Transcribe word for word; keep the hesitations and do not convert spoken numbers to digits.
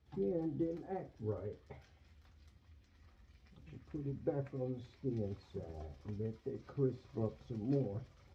skin didn't act right. Put it back on the skin side and let that crisp up some more.